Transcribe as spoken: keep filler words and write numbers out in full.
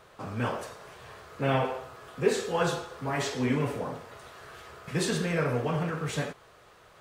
melt. Now, this was my school uniform. This is made out of a one hundred percent